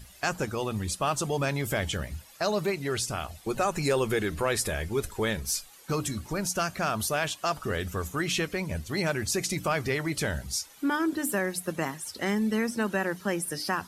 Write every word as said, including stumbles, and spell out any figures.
Ethical and responsible manufacturing. Elevate your style without the elevated price tag with Quince. Go to quince.com slash upgrade for free shipping and three sixty-five day returns. Mom deserves the best, and there's no better place to shop